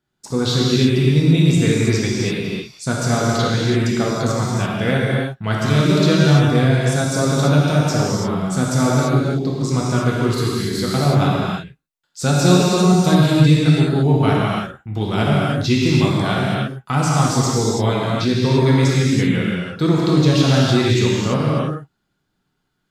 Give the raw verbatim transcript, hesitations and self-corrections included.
кылышы керектигинин негиздерин тизбектейт. Социалдык жана юридикалык кызматтарды, материалдык жардамды, социалдык адаптацияны, социалдык укуктук кызматтарды көрсөтүүсү каралган. Социалдык кызматка кимдин укугу бар? Булар жетим балдар, аз камсыз болгон же толук эмес үй бүлөлөр, туруктуу жашаган жери жоктор,